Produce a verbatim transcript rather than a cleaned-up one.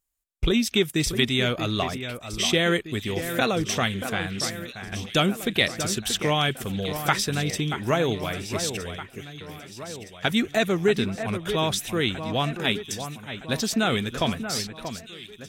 Please give this video a like, share it with your fellow train fans, and don't forget to subscribe for more fascinating railway history. Have you ever ridden on a Class three one eight? Let us know in the comments.